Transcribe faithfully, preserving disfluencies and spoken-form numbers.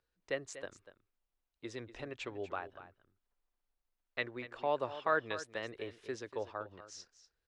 dents them, is impenetrable by them. And we call the hardness then a physical hardness.